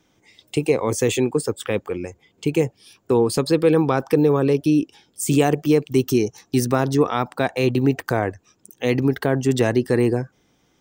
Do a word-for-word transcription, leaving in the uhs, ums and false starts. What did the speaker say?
ठीक है, और सेशन को सब्सक्राइब कर लें। ठीक है, तो सबसे पहले हम बात करने वाले हैं कि सीआरपीएफ देखिए इस बार जो आपका एडमिट कार्ड एडमिट कार्ड जो जारी करेगा,